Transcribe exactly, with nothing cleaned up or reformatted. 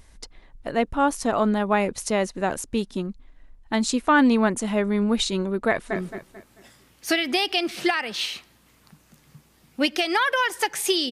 but they passed her on their way upstairs without speaking, and she finally went to her room wishing regretfully, so that they can flourish. We cannot all succeed